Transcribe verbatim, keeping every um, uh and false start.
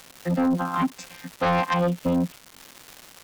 or not, but I think